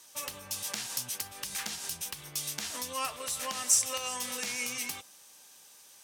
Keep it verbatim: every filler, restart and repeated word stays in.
What was once lonely